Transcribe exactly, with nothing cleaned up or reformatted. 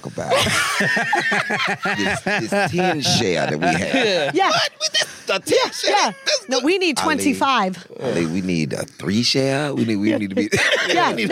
about this, this ten share that we have. Yeah. What? We this, a ten share? Yeah. This, no, we need twenty-five. I mean, we need a three share. We need, we need to be... Yeah.